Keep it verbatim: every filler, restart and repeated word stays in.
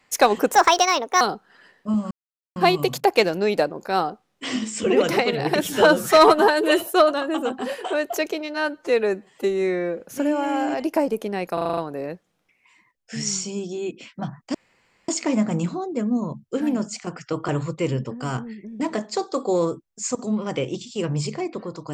しかも靴を履いてないのか、うん、履いてきたけど脱いだのか、それはどこに置いてきたのか。そう、そうなんです、そうなんです。めっちゃ気になってるっていう、それは理解できないかもです。不思議。まあ、た確かになんか日本でも海の近くとかのホテルとか、なんかちょっとこう、そこまで行き来が短いとことか